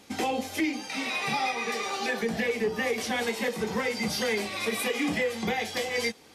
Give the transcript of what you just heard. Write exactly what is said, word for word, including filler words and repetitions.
Both feet keep pounding, living day to day, trying to catch the gravy train. They say you getting back to any